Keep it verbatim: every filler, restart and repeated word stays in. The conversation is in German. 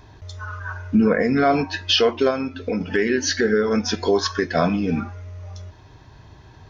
Nur England, Schottland und Wales gehören zu Großbritannien.